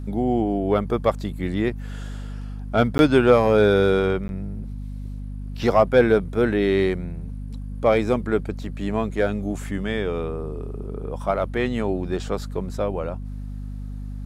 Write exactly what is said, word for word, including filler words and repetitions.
goût un peu particulier, un peu de leur euh, qui rappelle un peu les, par exemple le petit piment qui a un goût fumé, euh, jalapeño ou des choses comme ça, voilà.